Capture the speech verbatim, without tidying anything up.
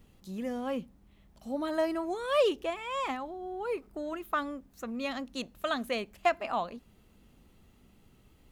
กี้เลยโทรมาเลยนะเว้ยแกโอ้ยกูนี่ฟังสำเนียงอังกฤษฝรั่งเศสแทบไม่ออก